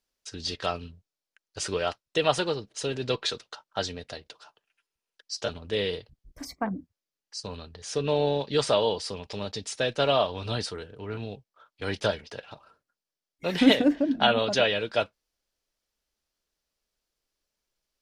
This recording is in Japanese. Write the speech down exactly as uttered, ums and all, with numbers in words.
する時間がすごいあって、まあ、それこそ、それで読書とか始めたりとかしたので、確かに。そうなんです。その良さをその友達に伝えたら、お、何それ、俺もやりたいみたいな。ので、あの、じゃなるほど。あやるか